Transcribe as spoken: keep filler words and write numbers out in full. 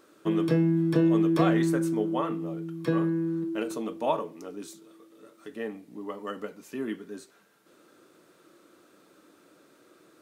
On the on the bass, that's my one note, right? And it's on the bottom. Now there's, again, we won't worry about the theory, but there's